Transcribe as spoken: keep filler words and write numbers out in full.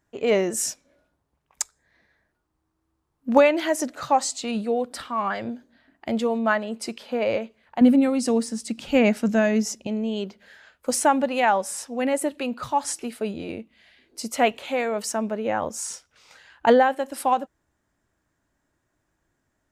is, when has it cost you your time and your money to care, and even your resources to care for those in need, for somebody else? When has it been costly for you to take care of somebody else? I love that the Father